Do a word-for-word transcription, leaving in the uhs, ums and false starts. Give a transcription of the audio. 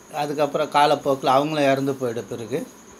அதுக்கப்புறம் காலப்போக்கில் அவங்களும் இறந்து போயிட்ட பிறகு